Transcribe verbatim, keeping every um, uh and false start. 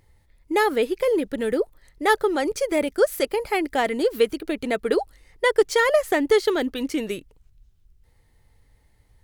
నా వెహికల్ నిపుణుడు నాకు మంచి ధరకు సెకండ్ హ్యాండ్ కారుని వెతికి పెట్టినప్పుడు నాకు చాలా సంతోషం అనిపించింది.